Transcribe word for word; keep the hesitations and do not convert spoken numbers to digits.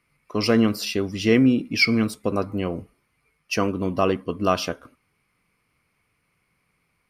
Korzeniąc się w ziemi i szumiąc ponad nią, ciągnął dalej Podlasiak.